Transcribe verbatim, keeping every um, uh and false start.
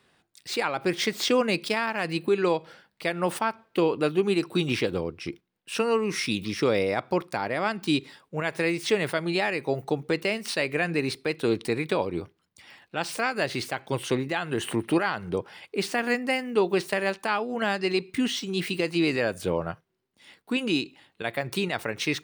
Si ha la percezione chiara di quello che hanno fatto dal duemilaquindici ad oggi. Sono riusciti cioè a portare avanti una tradizione familiare con competenza e grande rispetto del territorio. La strada si sta consolidando e strutturando e sta rendendo questa realtà una delle più significative della zona. Quindi la cantina Francesco